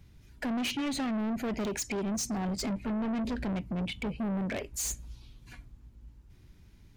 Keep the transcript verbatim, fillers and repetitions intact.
Commissioners are known for their experience, knowledge, and fundamental commitment to human rights.